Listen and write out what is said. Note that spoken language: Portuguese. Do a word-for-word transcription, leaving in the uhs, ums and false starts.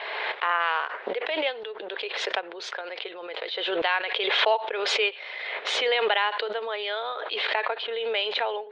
a, dependendo do, do que, que você está buscando naquele momento, vai te ajudar naquele foco para você se lembrar toda manhã e ficar com aquilo em mente ao longo